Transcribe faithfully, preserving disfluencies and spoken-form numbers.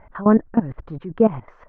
How on earth did you guess?